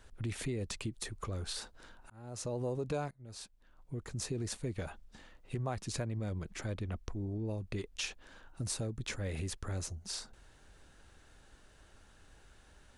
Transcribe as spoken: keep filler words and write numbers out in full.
but he feared to keep too close, as although the darkness would conceal his figure, he might at any moment tread in a pool or ditch, and so betray his presence.